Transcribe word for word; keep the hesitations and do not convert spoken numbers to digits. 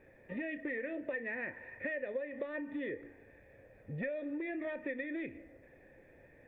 dây bị rương bà nhà hết ở vây ban chi giờ miên ra thì ní ní